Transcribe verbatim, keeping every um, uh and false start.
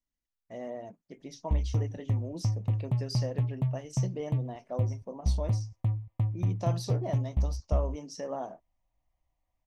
é, e principalmente letra de música, porque o teu cérebro ele tá recebendo, né, aquelas informações e tá absorvendo, né? Então, você tá ouvindo, sei lá,